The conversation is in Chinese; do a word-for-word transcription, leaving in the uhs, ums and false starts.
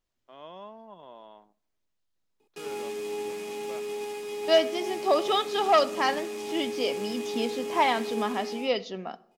哦，对，进行投凶之后才能去解谜题，是太阳之门还是月之门？